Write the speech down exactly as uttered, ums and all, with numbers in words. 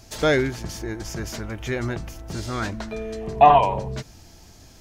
suppose it's, it's, it's a legitimate design. Oh.